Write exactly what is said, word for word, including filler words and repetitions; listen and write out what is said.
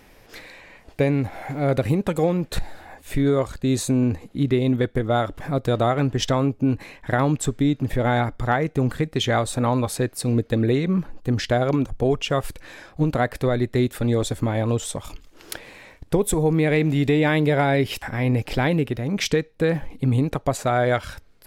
Denn äh, der Hintergrund für diesen Ideenwettbewerb hat er darin bestanden, Raum zu bieten für eine breite und kritische Auseinandersetzung mit dem Leben, dem Sterben, der Botschaft und der Aktualität von Josef Meyer-Nusser. Dazu haben wir eben die Idee eingereicht, eine kleine Gedenkstätte im Hinterpassage